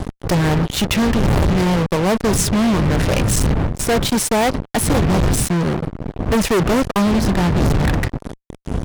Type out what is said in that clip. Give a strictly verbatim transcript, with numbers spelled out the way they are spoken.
Then she turned to the man with a lovely smile on her face. "So," she said, "I see another soon," and threw both arms about his neck.